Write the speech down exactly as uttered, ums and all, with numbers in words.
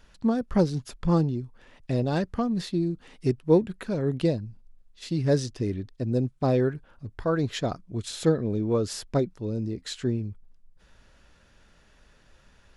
my presence upon you, and I promise you it won't occur again." She hesitated, and then fired a parting shot, which certainly was spiteful in the extreme.